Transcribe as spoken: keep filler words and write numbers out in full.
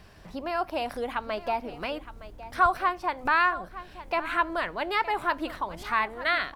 ที่ไม่โอเคคือทำไมแกถึงไม่เข้าข้างฉันบ้างแกทำเหมือนว่าเนี่ยเป็นความผิดของฉันน่ะ